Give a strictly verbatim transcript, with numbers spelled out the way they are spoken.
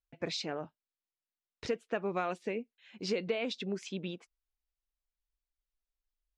Pršelo. Představoval si, že déšť musí být